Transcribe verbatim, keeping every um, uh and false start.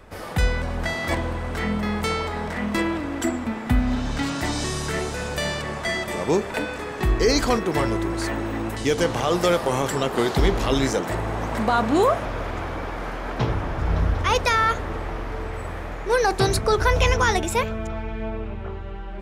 বাবু এইখন তোমাৰ নতুন স্কুল ইয়াতে ভালদৰে পঢ়া শুনা কৰি তুমি ভাল ৰিজাল্ট বাবু আইতা মোৰ নতুন স্কুলখন কেনেকুৱা লাগিছে